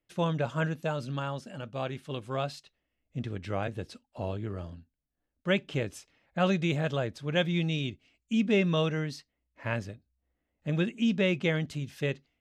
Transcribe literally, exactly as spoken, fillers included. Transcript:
transformed one hundred thousand miles and a body full of rust into a drive that's all your own. Brake kits, L E D headlights, whatever you need, eBay Motors has it. And with eBay Guaranteed Fit,